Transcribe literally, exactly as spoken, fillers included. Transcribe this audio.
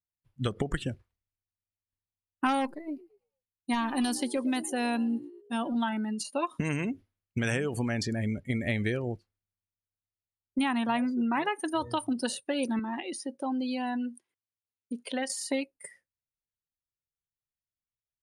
dat poppetje. Oh, oké. Okay. Ja, en dan zit je ook met uh, uh, online mensen, toch? Mm-hmm. Met heel veel mensen in één, in één wereld. Ja, nee, lijkt, mij lijkt het wel tof om te spelen. Maar is het dan die, um, die classic...